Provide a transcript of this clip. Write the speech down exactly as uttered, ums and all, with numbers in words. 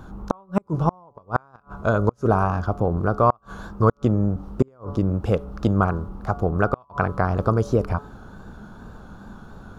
ต้องให้คุณพ่อแบบว่าเอองดสุราครับผมแล้วก็งดกินเปรี้ยวกินเผ็ดกินมันครับผมแล้วก็ออกกำลังกายแล้วก็ไม่เครียดครับ